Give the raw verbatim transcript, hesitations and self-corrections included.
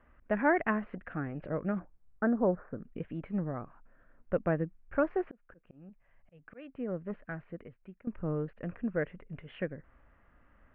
The hard acid kinds are unwholesome if eaten raw, but by the process of cooking, a great deal of this acid is decomposed and converted into sugar.